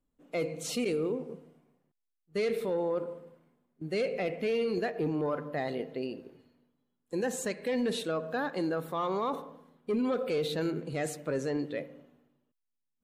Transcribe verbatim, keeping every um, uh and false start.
achieve, therefore they attain the immortality. In the second shloka, in the form of invocation, he has presented.